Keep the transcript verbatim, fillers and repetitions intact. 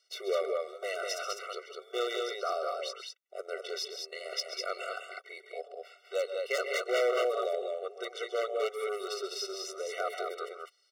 to have amassed hundreds of millions of dollars, and they're just nasty, unhappy people that can't leave well alone when things are going good for the citizens. They have to interfere.